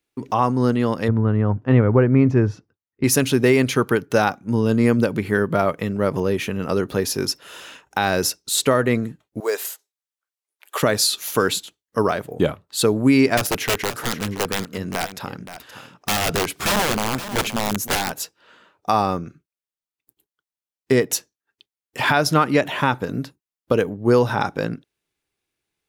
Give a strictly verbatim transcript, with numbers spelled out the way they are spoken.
amillennial, amillennial. Anyway, what it means is essentially they interpret that millennium that we hear about in Revelation and other places as starting with Christ's first arrival. Yeah. So we as the church are currently living in that time. Uh, there's premillennial, which means that um, it has not yet happened, but it will happen.